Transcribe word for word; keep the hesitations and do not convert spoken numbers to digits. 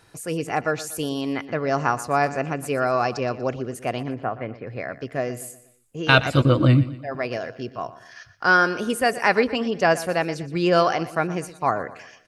he's ever seen The Real Housewives and had zero idea of what he was getting himself into here, because he absolutely they're regular people. Um, he says everything he does for them is real and from his heart.